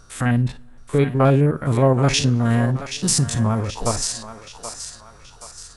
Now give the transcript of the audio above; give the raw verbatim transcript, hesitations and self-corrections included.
Friend, great writer of our Russian land, listen to my request.